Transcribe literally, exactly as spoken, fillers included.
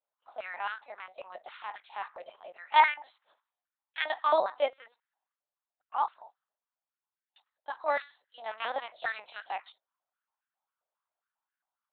clear it off. You're messing with the habitat where they lay their eggs. And all of this is awful. Of course, you know, now that it's starting to affect